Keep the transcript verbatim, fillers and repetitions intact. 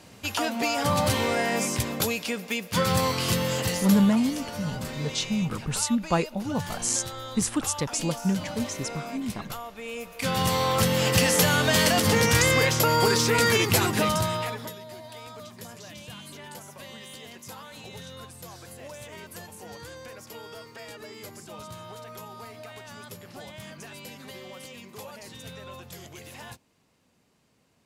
When the man came from the chamber, pursued by all of us, his footsteps left no traces behind them. What a shame could have got picked.